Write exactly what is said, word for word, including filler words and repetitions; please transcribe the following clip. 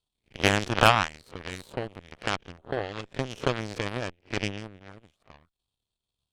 He had to die, so they sold him to Captain Coral at ten shillings a head, getting him out of stock.